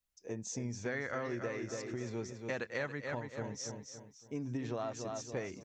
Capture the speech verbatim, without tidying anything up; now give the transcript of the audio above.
And since very early days, Chris was at every conference in the digital asset space.